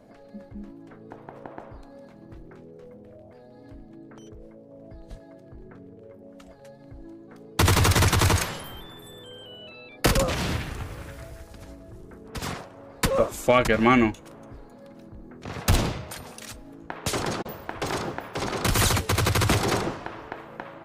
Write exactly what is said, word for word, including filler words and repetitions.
What the fuck, hermano.